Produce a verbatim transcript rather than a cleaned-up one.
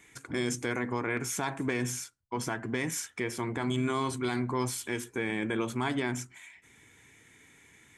este, recorrer sacbés o sacbés, que son caminos blancos, este, de los mayas.